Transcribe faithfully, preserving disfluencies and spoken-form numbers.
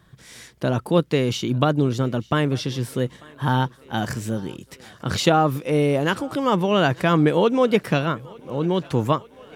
את הלהקות שאיבדנו לשנת אלפיים ושש עשרה האכזרית. עכשיו, אנחנו הולכים לעבור ללהקה מאוד מאוד יקרה, מאוד מאוד טובה.